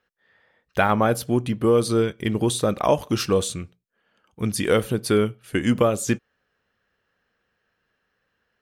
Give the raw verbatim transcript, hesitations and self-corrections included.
Damals wurde die Börse in Russland auch geschlossen und sie öffnete für über siebzig